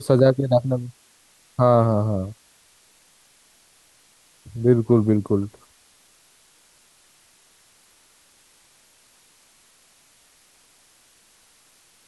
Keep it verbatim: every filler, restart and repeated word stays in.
सजा के रखना। हाँ हाँ हाँ। बिल्कुल बिल्कुल।